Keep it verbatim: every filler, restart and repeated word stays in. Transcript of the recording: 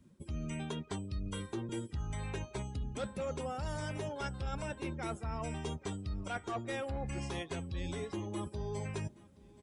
Todo ano uma cama de casal, pra qualquer um que seja feliz no amor.